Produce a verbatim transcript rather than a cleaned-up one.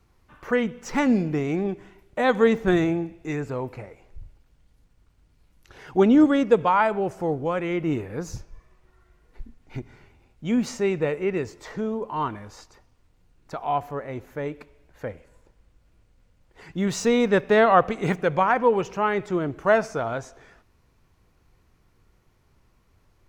pretending everything is okay. When you read the Bible for what it is, you see that it is too honest to offer a fake faith. You see that there are, if the Bible was trying to impress us,